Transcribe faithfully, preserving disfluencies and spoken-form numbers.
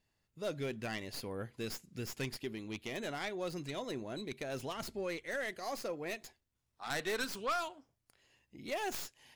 The Good Dinosaur this this Thanksgiving weekend, and I wasn't the only one because Lost Boy Eric also went. I did as well. Yes,